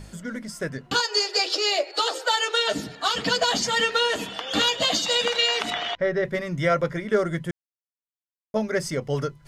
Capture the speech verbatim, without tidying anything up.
Özgürlük istedi. Kandil'deki dostlarımız, arkadaşlarımız, kardeşlerimiz. H D P'nin Diyarbakır İl Örgütü kongresi yapıldı.